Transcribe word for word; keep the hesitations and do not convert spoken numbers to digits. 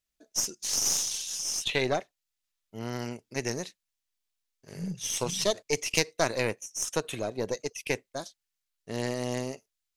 şeyler hmm, ne denir? Ee, sosyal etiketler, evet, statüler ya da etiketler ee,